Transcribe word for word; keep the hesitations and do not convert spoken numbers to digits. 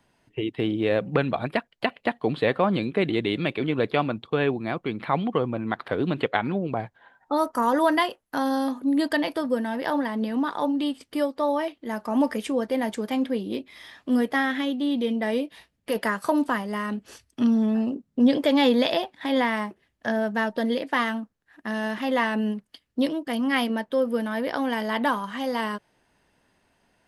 thì thì ờ, bên bọn chắc chắc chắc cũng sẽ có những cái địa điểm mà kiểu như là cho mình thuê quần áo truyền thống rồi mình mặc thử mình chụp ảnh đúng không bà? Ờ có luôn đấy. Ờ, như cái nãy tôi vừa nói với ông là nếu mà ông đi Kyoto ấy là có một cái chùa tên là chùa Thanh Thủy ấy. Người ta hay đi đến đấy kể cả không phải là ừm, những cái ngày lễ hay là ờ, vào tuần lễ vàng, ờ, hay là những cái ngày mà tôi vừa nói với ông là lá đỏ hay là